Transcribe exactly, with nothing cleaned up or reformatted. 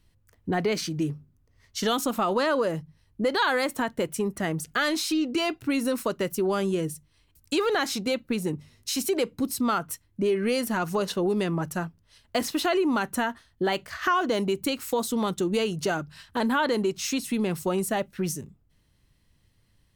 Na there she dey. She don suffer well well. They don arrest her thirteen times and she dey prison for thirty-one years. Even as she dey prison, she still dey put mouth, dey raise her voice for women matter. Especially matter like how dem dey take force woman to wear hijab and how dem dey treat women for inside prison.